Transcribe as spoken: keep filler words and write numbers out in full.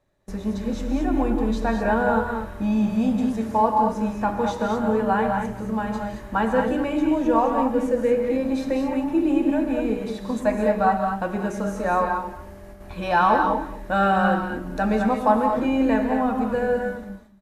A gente respira muito o Instagram e vídeos e fotos e tá postando e likes e tudo mais. Mas aqui mesmo o jovem, você vê que eles têm um equilíbrio ali, eles conseguem levar a vida social real uh, da mesma forma que levam a vida